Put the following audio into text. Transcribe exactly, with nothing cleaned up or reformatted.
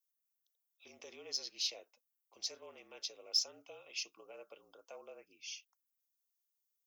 L'interior és esguixat, conserva una imatge de la santa aixoplugada per un retaule de guix.